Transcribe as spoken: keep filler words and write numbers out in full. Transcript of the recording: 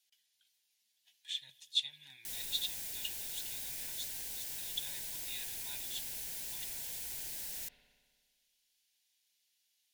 Przed ciemnym wejściem do żydowskiego miasta dojeżdżały kuriery Marszów Bożych.